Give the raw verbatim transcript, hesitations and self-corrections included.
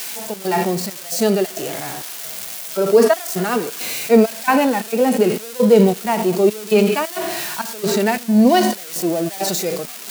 como la concentración de la tierra. Propuesta razonable, enmarcada en las reglas del juego democrático y orientada a solucionar nuestra desigualdad socioeconómica.